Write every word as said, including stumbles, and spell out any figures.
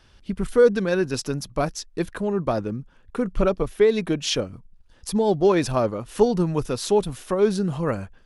He preferred them at a distance, but, if cornered by them, could put up a fairly good show. Small boys, however, filled him with a sort of frozen horror.